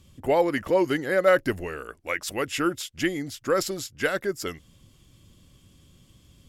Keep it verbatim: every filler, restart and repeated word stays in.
Quality clothing and activewear like sweatshirts, jeans, dresses, jackets, and